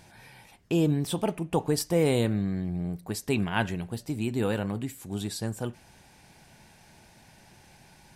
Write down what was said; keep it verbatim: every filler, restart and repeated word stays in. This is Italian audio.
E soprattutto queste, queste immagini, questi video erano diffusi senza